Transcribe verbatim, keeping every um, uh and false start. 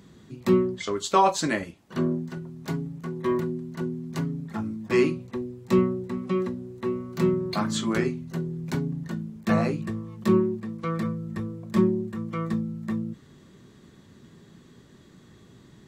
So it starts in A, and B, back to E, A,